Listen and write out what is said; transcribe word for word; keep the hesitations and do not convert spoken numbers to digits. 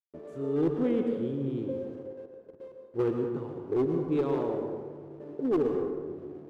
子规啼，闻道龙标过